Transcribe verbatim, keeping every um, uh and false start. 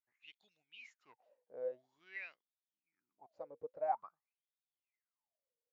в якому місті є от саме потреба.